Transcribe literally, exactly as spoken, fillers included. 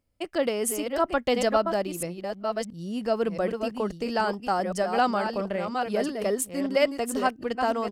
ಕಡೆ ಸಿಕ್ಕಾಪಟ್ಟೆ ಜವಾಬ್ದಾರಿ ಇವೆ. ಈಗ ಅವ್ರು ಬಡ್ತಿ ಕೊಡ್ತಿಲ್ಲ ಅಂತ ಜಗಳ ಮಾಡ್ಕೊಂಡ್ರೆ ಎಲ್ ಕೆಲ್ಸದಿಂದ್ಲೇ ತೆಗ್ದ್ ಹಾಕ್ಬಿಡ್ತಾರೋ